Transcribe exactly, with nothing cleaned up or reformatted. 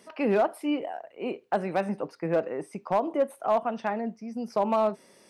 gehört, sie, also ich weiß nicht, ob es gehört ist, sie kommt jetzt auch anscheinend diesen Sommer